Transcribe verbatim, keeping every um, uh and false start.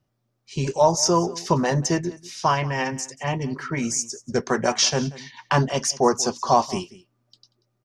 He also fomented, financed, and increased the production and exports of coffee.